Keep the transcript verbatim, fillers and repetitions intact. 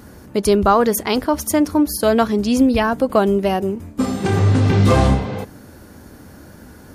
Mit dem Bau des Einkaufszentrums soll noch in diesem Jahr begonnen werden.